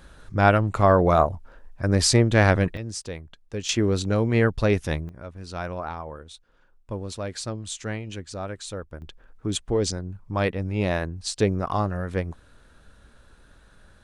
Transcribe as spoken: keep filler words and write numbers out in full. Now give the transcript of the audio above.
Madame Carwell, and they seemed to have an instinct that she was no mere plaything of his idle hours, but was like some strange exotic serpent whose poison might in the end sting the honor of England.